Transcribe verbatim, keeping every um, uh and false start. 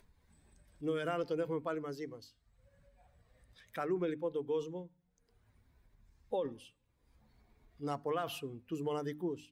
Νοερά να τον έχουμε πάλι μαζί μας. Καλούμε λοιπόν τον κόσμο, όλους, να απολαύσουν τους μοναδικούς